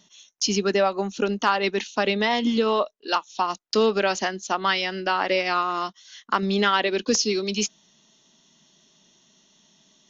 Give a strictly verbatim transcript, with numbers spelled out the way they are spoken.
ci si poteva confrontare per fare meglio, l'ha fatto, però senza mai andare a, a minare. Per questo dico, mi dis-